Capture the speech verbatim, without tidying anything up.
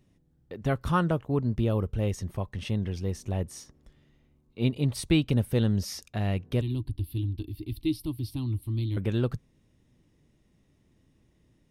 their conduct wouldn't be out of place in fucking Schindler's List, lads. In in speaking of films, uh, get a look at the film. If if this stuff is sounding familiar, get a look at